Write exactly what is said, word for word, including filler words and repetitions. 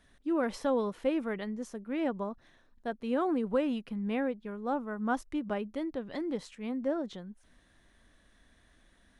You are so ill-favored and disagreeable that the only way you can merit your lover must be by dint of industry and diligence.